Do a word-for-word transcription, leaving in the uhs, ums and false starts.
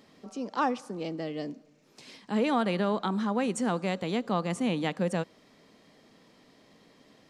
近二十年的人。喺我嚟到嗯夏威夷之後嘅第一個嘅星期日，佢就